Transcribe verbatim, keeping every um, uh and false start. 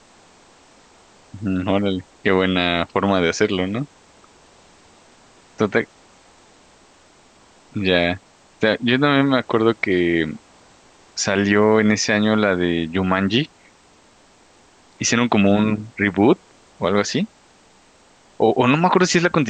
Mm, órale, qué buena forma de hacerlo, ¿no? ¿Tú te- Ya. O sea, yo también me acuerdo que salió en ese año la de Jumanji. Hicieron como un reboot o algo así. O, o no me acuerdo si es la continuación.